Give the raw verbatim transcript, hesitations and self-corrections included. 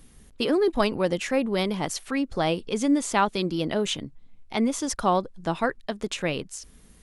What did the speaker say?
The only point where the trade wind has free play is in the South Indian Ocean, and this is called the heart of the trades.